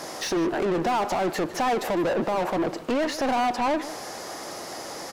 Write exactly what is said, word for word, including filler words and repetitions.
Dus inderdaad uit de tijd van de bouw van het eerste raadhuis